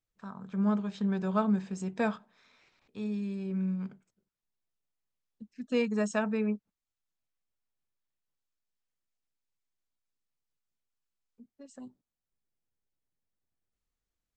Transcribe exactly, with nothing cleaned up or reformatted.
Enfin, le moindre film d'horreur me faisait peur. Et mmh, tout est exacerbé, oui. C'est ça.